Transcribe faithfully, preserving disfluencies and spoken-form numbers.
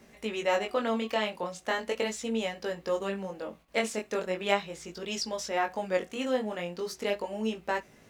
actividad económica en constante crecimiento en todo el mundo. El sector de viajes y turismo se ha convertido en una industria con un impacto